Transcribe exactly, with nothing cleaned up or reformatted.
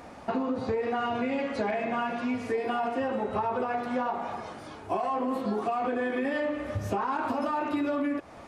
सेना ने चाइना की सेना से मुकाबला किया और उस मुकाबले में सात हजार किलोमीटर